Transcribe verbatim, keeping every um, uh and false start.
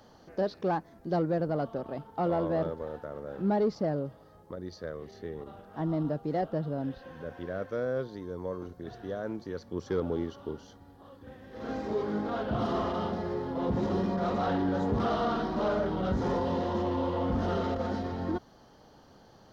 És clar, d'Albert de la Torre. Hola, Albert. Hola, bona tarda. Maricel. Maricel, sí. Anem de pirates, doncs. De pirates i de moros cristians i expulsió de moriscos.